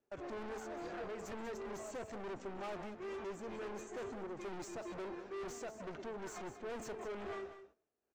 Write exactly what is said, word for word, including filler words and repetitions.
تونس ما يلزمناش نستثمروا في الماضي، لازمنا نستثمروا في المستقبل، مستقبل تونس والتوانسه الكل.